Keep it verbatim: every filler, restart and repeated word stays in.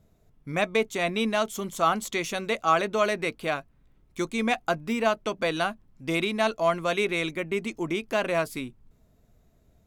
ਮੈਂ ਬੇਚੈਨੀ ਨਾਲ ਸੁੰਨਸਾਨ ਸਟੇਸ਼ਨ ਦੇ ਆਲੇ ਦੁਆਲੇ ਦੇਖਿਆ ਕਿਉਂਕਿ ਮੈਂ ਅੱਧੀ ਰਾਤ ਤੋਂ ਪਹਿਲਾਂ ਦੇਰੀ ਨਾਲ ਆਉਣ ਵਾਲੀ ਰੇਲਗੱਡੀ ਦੀ ਉਡੀਕ ਕਰ ਰਿਹਾ ਸੀ